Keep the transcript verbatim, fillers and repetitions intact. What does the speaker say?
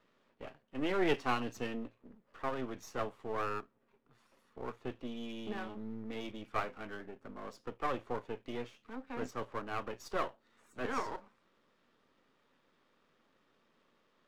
Yeah, and the area of town it's in probably would sell for four fifty, no. maybe five hundred at the most, but probably four fifty-ish. Okay. Would sell for now, but still. Still. That's,